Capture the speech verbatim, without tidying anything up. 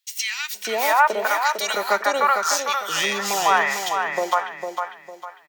в театрах, в которых занимаюсь.